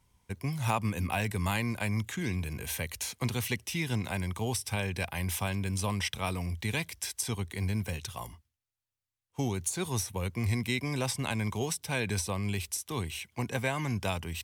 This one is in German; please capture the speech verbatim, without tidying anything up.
haben im Allgemeinen einen kühlenden Effekt und reflektieren einen Großteil der einfallenden Sonnenstrahlung direkt zurück in den Weltraum. Hohe Cirruswolken hingegen lassen einen Großteil des Sonnenlichts durch und erwärmen dadurch